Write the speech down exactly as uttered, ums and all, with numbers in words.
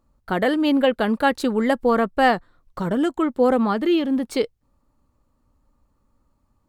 கடல் மீன்கள் கண்காட்சி உள்ள போறப்ப கடலுக்குள் போற மாதிரி இருந்துச்சு.